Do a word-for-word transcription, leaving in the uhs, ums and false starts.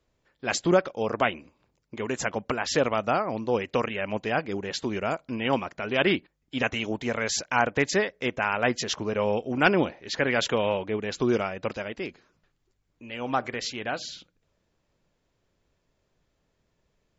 Lasturak orbain. Geuretzako placer bat da, ondo etorria emotea geure estudiora Neomak taldeari. Irati Gutierrez Artetxe eta Alaitz Eskudero Unanue. Eskerrik asko geure estudiora etorteagaitik. Neomak gresieraz,